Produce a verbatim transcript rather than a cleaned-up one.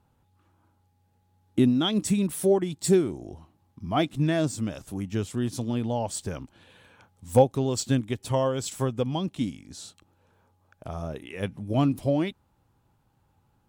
In nineteen forty-two, Mike Nesmith, we just recently lost him, vocalist and guitarist for the Monkees. Uh, at one point,